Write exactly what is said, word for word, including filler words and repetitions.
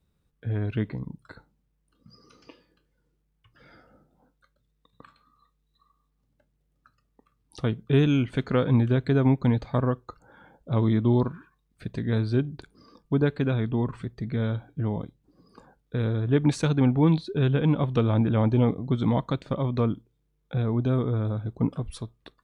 uh, rigging. طيب ايه الفكرة؟ ان ده كده ممكن يتحرك او يدور في اتجاه زد، وده كده هيدور في اتجاه الواي. آه ليه بنستخدم البونز؟ آه لان افضل عند لو عندنا جزء معقد فافضل، آه وده آه هيكون ابسط